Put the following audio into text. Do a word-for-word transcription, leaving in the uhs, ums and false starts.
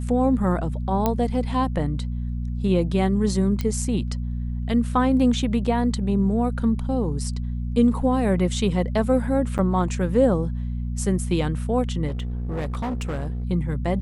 inform her of all that had happened, he again resumed his seat, and finding she began to be more composed, inquired if she had ever heard from Montraville since the unfortunate rencontre in her bed.